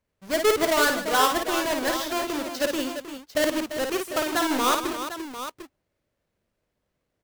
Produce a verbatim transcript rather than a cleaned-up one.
यदि भवान् ग्राहकेण न श्रोतुमिच्छति तर्हि प्रतिस्पन्दं मा